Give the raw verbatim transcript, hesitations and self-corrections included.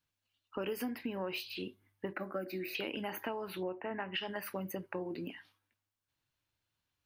"Horyzont miłości wypogodził się i nastało złote, nagrzane słońcem południe."